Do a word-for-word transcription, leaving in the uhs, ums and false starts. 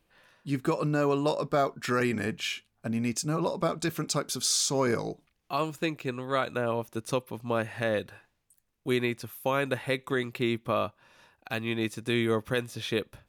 You've got to know a lot about drainage, and you need to know a lot about different types of soil. I'm thinking right now off the top of my head, we need to find a head greenkeeper, and you need to do your apprenticeship